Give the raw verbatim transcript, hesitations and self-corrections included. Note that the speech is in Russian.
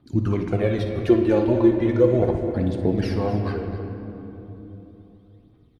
удовлетворялись путем диалога и переговоров, а не с помощью оружия.